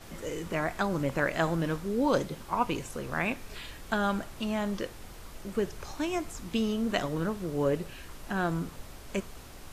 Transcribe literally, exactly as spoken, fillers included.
their element, their element of wood, obviously, right? Um, and with plants being the element of wood, um, it,